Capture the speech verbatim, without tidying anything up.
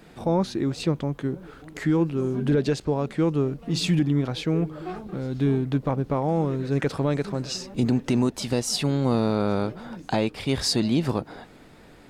France et aussi en tant que kurde, de la diaspora kurde, issue de l'immigration euh, de, de par mes parents euh, des années quatre-vingts et quatre-vingt-dix. Et donc tes motivations euh, à écrire ce livre,